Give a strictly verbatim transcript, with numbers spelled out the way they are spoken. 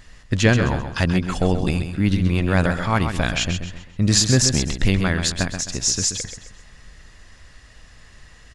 The general eyed me coldly, greeted me in rather haughty fashion, and dismissed me to pay my respects to his sister.